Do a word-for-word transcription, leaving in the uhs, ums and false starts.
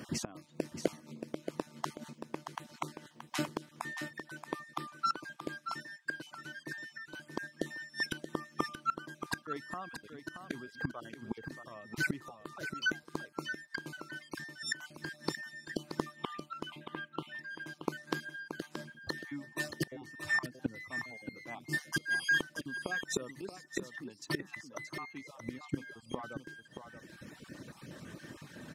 Peace out. Peace out. Very common. Very common. It was combined with uh, the three falls. Two holes and a thumb hole in the back. In fact, uh, this instrument is a topic of the instrument that was brought up.